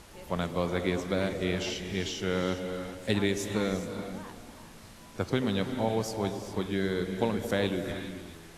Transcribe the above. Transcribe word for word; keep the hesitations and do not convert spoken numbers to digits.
van ebbe az egészbe, és, és egyrészt, tehát hogy mondjam, ahhoz, hogy, hogy valami fejlődik,